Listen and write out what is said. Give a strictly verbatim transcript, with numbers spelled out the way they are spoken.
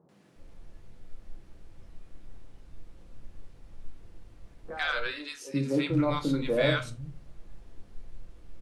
Cara, eles, eles vêm pro nosso universo.